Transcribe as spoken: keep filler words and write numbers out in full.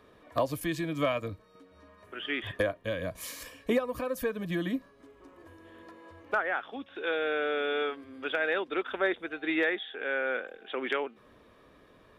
Als een vis in het water. Precies. Ja, ja, ja. Hey Jan, hoe gaat het verder met jullie? Nou ja, goed. Uh, we zijn heel druk geweest met de drie J's. Uh, sowieso